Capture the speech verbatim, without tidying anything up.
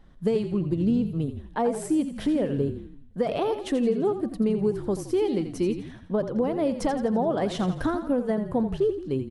They will believe me. I see it clearly. They actually look at me with hostility, but when I tell them all, I shall conquer them completely.